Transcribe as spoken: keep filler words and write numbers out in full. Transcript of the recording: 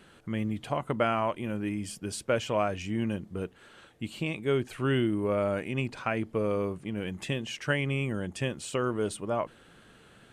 I mean, you talk about, you know, these this specialized unit, but you can't go through uh, any type of, you know, intense training or intense service without